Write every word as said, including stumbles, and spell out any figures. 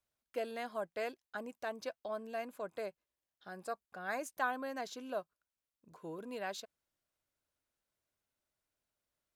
केल्लें हॉटेल आनी तांचे ऑनलायन फोटे हांचो कांयच ताळमेळ नाशिल्लो. घोर निराशा!